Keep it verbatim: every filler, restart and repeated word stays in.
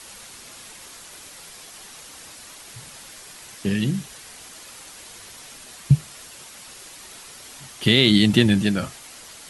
Ok. Ok, entiendo, entiendo.